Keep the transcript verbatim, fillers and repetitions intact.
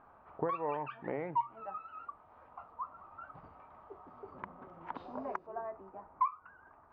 Cuervo, ven. Venga. ¿Dónde hay con la gatilla?